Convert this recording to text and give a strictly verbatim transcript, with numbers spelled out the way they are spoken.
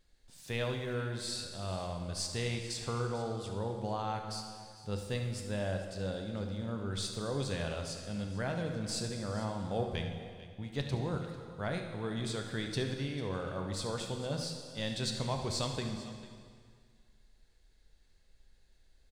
failures, uh, mistakes, hurdles, roadblocks, the things that uh, you know the universe throws at us, and then rather than sitting around moping, we get to work, right? Or we use our creativity or our resourcefulness and just come up with something